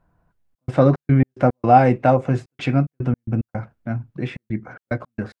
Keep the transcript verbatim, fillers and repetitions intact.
Falou que o estava lá e tal, eu falei assim, tô chegando também pra brincar, né? Deixa ele ir, vai com Deus.